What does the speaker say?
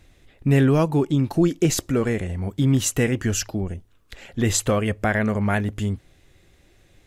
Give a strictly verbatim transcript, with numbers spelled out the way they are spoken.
nel luogo in cui esploreremo i misteri più oscuri, le storie paranormali più